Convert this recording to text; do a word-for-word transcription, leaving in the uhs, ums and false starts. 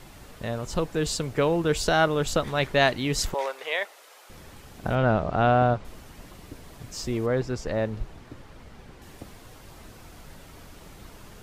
And let's hope there's some gold or saddle or something like that useful in here. I don't know. Uh, let's see, where does this end?